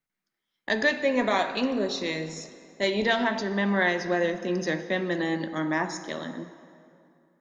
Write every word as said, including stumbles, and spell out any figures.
A good thing about English is that you don't have to memorize whether things are feminine or masculine.